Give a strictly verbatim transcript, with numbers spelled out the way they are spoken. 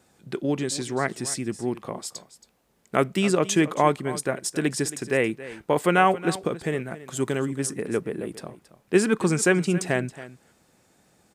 the audience's right to see the broadcast. Now, these are two arguments that still exist today, but for now, let's put a pin in that because we're going to revisit it a little bit later. This is because in seventeen ten,